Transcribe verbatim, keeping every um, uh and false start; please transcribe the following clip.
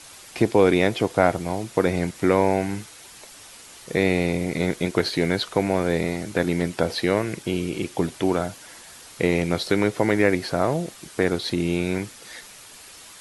que podrían chocar, ¿no? Por ejemplo, eh, en, en cuestiones como de, de alimentación y, y cultura. Eh, no estoy muy familiarizado, pero sí